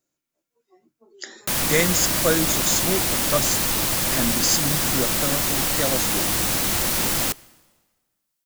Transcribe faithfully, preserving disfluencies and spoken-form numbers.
Dense clouds of smoke and dust can be seen through a powerful telescope.